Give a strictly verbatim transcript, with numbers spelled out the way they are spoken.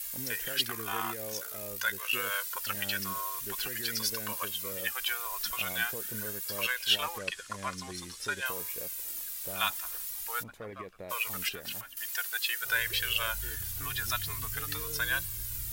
I'm going to try to get a video of the shift and the triggering events of the um, torque converter clutch, lockup, and the three to four shift. So I'm try to get that on camera. W internecie i wydaje mi się, że ludzie zaczną dopiero to doceniać.